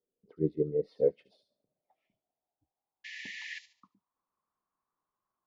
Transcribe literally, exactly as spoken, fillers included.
Resume searches.